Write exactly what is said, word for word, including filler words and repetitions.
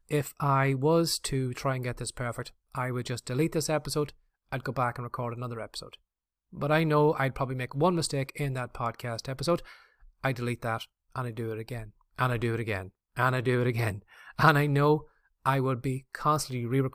if I was to try and get this perfect, I would just delete this episode, I'd go back and record another episode. But I know I'd probably make one mistake in that podcast episode. I delete that and I do it again, and I do it again, and I do it again. And I know I would be constantly re